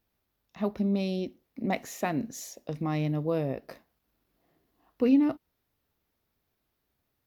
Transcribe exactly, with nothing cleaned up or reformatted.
helping me make sense of my inner work. But you know,